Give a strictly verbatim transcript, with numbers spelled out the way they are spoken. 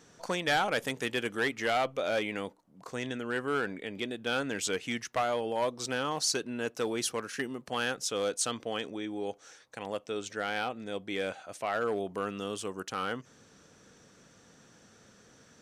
Cleaned out. I think they did a great job, uh, you know, cleaning the river and, and getting it done. There's a huge pile of logs now sitting at the wastewater treatment plant, so at some point we will kind of let those dry out and there'll be a, a fire. We'll burn those over time.